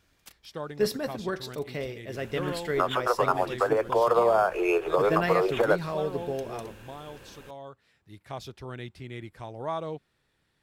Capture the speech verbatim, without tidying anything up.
This method works okay, as I demonstrated in my segment of Córdoba, but then I have to re-hollow the bowl out. Mild cigar, the Casa Turin eighteen eighty Colorado.